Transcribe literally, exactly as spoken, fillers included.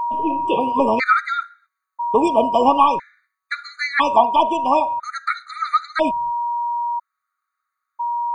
Trời ơi, mấy thằng tôi quyết định từ hôm nay ai còn cá chết nữa